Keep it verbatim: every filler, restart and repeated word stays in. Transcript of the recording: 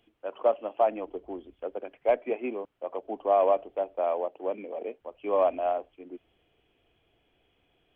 na tukawa tunafanya upekuzi. Sasa katikati ya hilo wakakutwa hao watu sasa watu wanne wale wakiwa wanasindikiza